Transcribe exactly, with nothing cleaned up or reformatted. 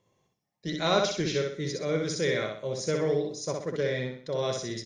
The Archbishop is overseer of several suffragan dioceses.